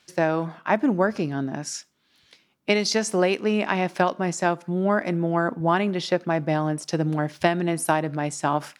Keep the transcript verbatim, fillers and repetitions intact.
Though I've been working on this. It is just lately I have felt myself more and more wanting to shift my balance to the more feminine side of myself